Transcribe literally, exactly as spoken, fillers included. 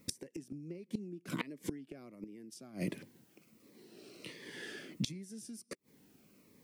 that is making me kind of freak out on the inside. Jesus is